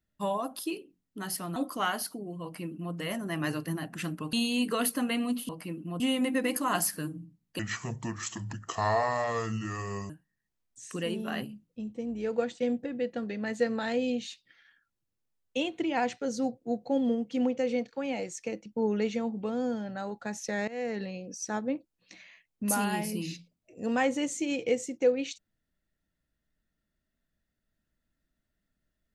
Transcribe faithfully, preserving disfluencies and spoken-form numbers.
rock nacional, um clássico, o rock moderno, né? Mais alternativo, puxando um pouco. E gosto também muito de rock mo- de M P B clássica. Os cantores Tropicália. Por aí vai. Sim, entendi. Eu gosto de M P B também, mas é mais, entre aspas, o, o comum que muita gente conhece, que é tipo Legião Urbana, ou Cássia Eller, sabe? Sim, Mas, sim. mas esse, esse teu